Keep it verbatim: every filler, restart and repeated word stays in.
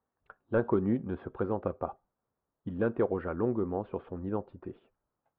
L'inconnu ne se présenta pas. Il l'interrogea longuement sur son identité.